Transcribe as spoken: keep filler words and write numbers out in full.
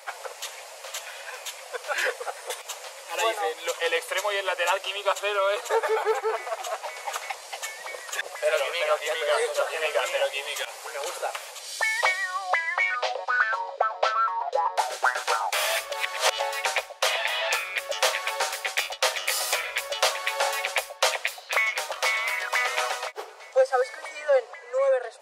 Ahora bueno. Dicen, el extremo y el lateral, química cero, ¿eh? Pero, pero química, química, química, química, química, pero química. Me gusta. Pues habéis coincidido en nueve respuestas.